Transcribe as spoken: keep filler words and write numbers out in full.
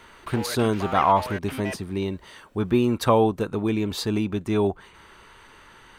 concerns about Arsenal defensively, and we're being told that the Williams Saliba deal